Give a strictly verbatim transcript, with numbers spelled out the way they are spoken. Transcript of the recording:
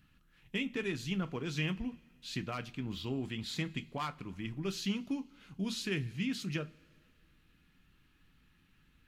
Em Teresina, por exemplo, cidade que nos ouve em cento e quatro vírgula cinco, o serviço de